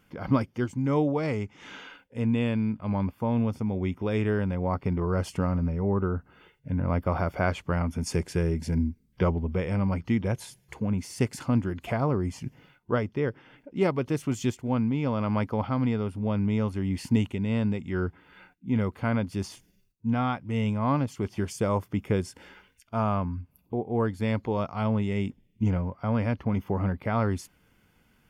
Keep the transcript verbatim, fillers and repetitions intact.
I'm like, there's no way. And then I'm on the phone with them a week later, and they walk into a restaurant and they order, and they're like, I'll have hash browns and six eggs and double the bacon. And I'm like, dude, that's twenty-six hundred calories right there. Yeah, but this was just one meal. And I'm like, oh, how many of those one meals are you sneaking in that you're, you know, kind of just not being honest with yourself? Because, um, or, or example, I only ate, you know, I only had twenty-four hundred calories